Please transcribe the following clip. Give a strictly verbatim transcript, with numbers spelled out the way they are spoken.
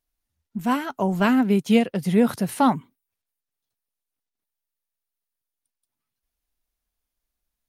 Wa o wa wit hjir it rjochte fan?